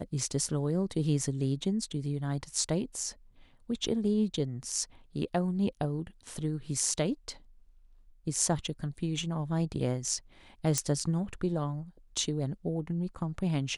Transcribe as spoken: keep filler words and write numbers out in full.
is disloyal to his allegiance to the United States, which allegiance he only owed through his state, is such a confusion of ideas as does not belong to an ordinary comprehension